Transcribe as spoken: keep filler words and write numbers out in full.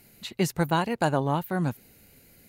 is provided by the law firm of